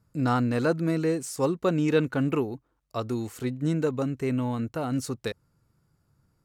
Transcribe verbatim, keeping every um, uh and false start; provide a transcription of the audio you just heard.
ನಾನ್ ನೆಲದ್ಮೇಲೆ ಸ್ವಲ್ಪ ನೀರನ್ ಕಂಡ್ರೂ ಅದು ಫ್ರಿಜ್ನಿಂದ ಬಂತೇನೋ ಅಂತ ಅನ್ಸುತ್ತೆ.